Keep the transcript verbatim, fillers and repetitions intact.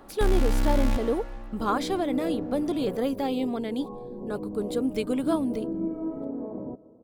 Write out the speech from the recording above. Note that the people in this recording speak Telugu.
లోని రెస్టారెంట్లలో భాష వలన ఇబ్బందులు ఎదురైతాయేమోనని నాకు కొంచెం దిగులుగా ఉంది.